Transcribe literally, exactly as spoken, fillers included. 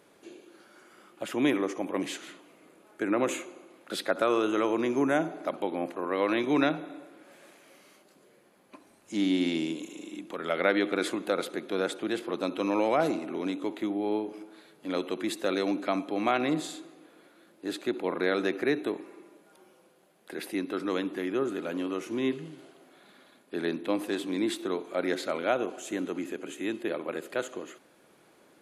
asumir los compromisos. Pero no hemos rescatado, desde luego, ninguna, tampoco hemos prorrogado ninguna, y, y por el agravio que resulta respecto de Asturias, por lo tanto, no lo hay. Lo único que hubo en la autopista León-Campomanes es que, por Real Decreto trescientos noventa y dos del año dos mil, el entonces ministro Arias Salgado, siendo vicepresidente Álvarez Cascos,